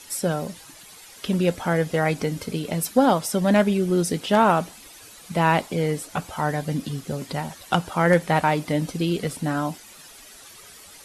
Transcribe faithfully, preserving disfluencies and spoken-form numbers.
So can be a part of their identity as well. So whenever you lose a job, that is a part of an ego death. A part of that identity is now